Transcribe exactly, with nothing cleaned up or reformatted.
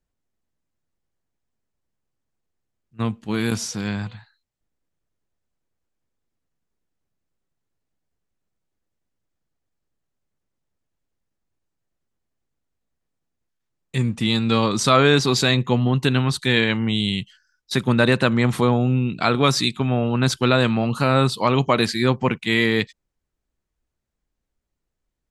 No puede ser. Entiendo, ¿sabes? O sea, en común tenemos que mi secundaria también fue un algo así como una escuela de monjas o algo parecido porque